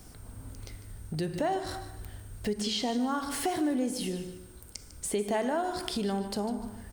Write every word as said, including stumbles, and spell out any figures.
De peur, Petit Chat Noir ferme les yeux. C'est alors qu'il entend